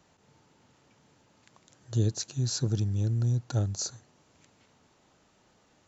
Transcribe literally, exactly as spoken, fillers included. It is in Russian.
детские современные танцы